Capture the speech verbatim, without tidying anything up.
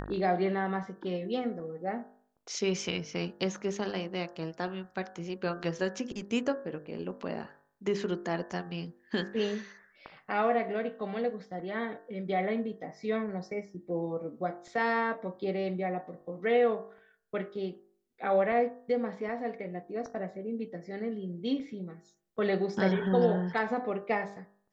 y Gabriel nada más se quede viendo, ¿verdad? Sí, sí, sí. Es que esa es la idea, que él también participe, aunque está chiquitito, pero que él lo pueda disfrutar también. Sí. Ahora, Glory, ¿cómo le gustaría enviar la invitación? No sé si por WhatsApp o quiere enviarla por correo, porque ahora hay demasiadas alternativas para hacer invitaciones lindísimas. ¿O le gustaría ir como Ajá. casa por casa?